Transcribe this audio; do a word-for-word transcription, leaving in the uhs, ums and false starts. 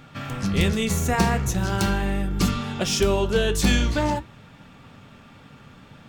In these sad times, a shoulder to rest.